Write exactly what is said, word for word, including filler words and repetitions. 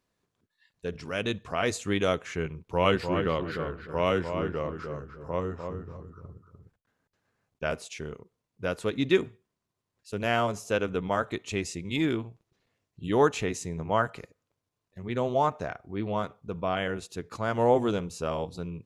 The dreaded price reduction. Price, price reduction. reduction. Price, price reduction. reduction. Price reduction. That's true. That's what you do. So now instead of the market chasing you, you're chasing the market. And we don't want that. We want the buyers to clamor over themselves and